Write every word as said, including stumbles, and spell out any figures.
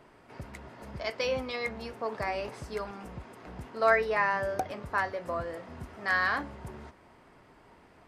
So, ito yung ni-review ko guys, yung L'Oreal Infallible na